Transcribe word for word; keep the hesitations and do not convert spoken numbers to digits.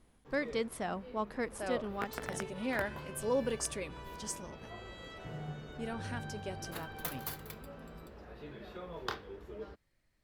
Bert did so, while Kurt so, stood and watched him. As you can hear, it's a little bit extreme. Just a little bit. You don't have to get to that point.